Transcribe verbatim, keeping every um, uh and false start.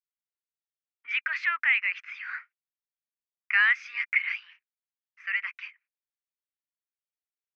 自己紹介が必要。カーシア・クライン、それだけ。